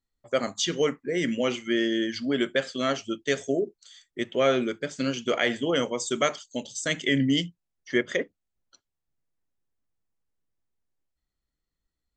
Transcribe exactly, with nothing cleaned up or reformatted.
On va faire un petit roleplay et moi, je vais jouer le personnage de Tero et toi, le personnage de Aizo et on va se battre contre cinq ennemis. Tu es prêt?